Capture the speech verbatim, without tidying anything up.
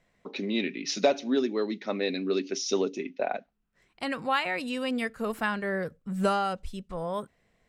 community. So that's really where we come in and really facilitate that. And why are you and your co-founder the people